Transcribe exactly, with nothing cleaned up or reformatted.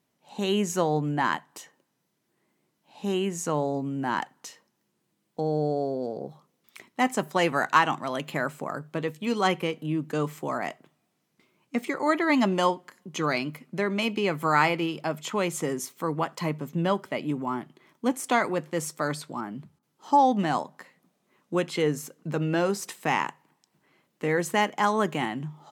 hazelnut, hazelnut, oh. That's a flavor I don't really care for, but if you like it, you go for it. If you're ordering a milk drink, there may be a variety of choices for what type of milk that you want. Let's start with this first one. Whole milk, which is the most fat. There's that L again,